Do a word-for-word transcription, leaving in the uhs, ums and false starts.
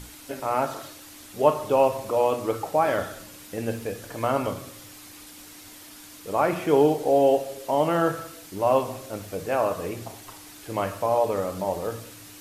asks, what doth God require in the fifth commandment? That I show all honour, love, and fidelity to my father and mother,